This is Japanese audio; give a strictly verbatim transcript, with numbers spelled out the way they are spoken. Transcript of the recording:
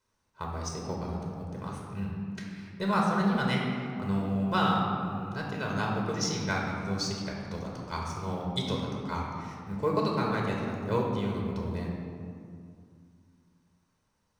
販売していこうかなと思ってます。うん。で、まあ、それにはね、あの、まあ、うん、なんて言うんだろうな、僕自身が活動してきたことだとか、その意図だとか、うんこういうこと考えてやってたんだよっていうようなことをね、